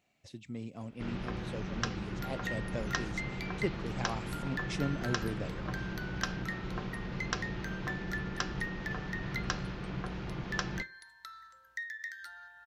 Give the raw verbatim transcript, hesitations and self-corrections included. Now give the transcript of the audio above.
Message me on any of the social medias at Chad Pope is typically how I function over there.